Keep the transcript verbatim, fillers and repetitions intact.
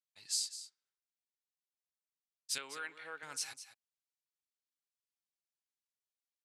So we're in Paragon's